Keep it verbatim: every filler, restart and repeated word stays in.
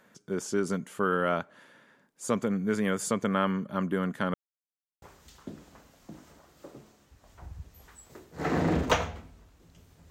This isn't for uh, something. This, you know, something I'm I'm doing kind of.